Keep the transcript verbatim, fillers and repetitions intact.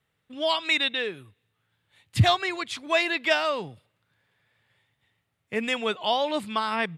want me to do? Tell me which way to go. And then with all of my